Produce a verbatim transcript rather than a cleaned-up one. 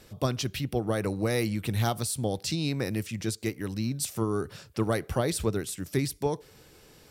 a bunch of people right away. You can have a small team, and if you just get your leads for the right price, whether it's through Facebook